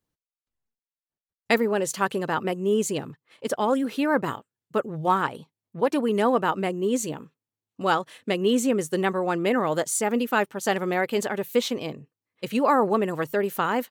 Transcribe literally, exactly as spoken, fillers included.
Everyone is talking about magnesium. It's all you hear about. But why? What do we know about magnesium? Well, magnesium is the number one mineral that seventy-five percent of Americans are deficient in. If you are a woman over thirty-five,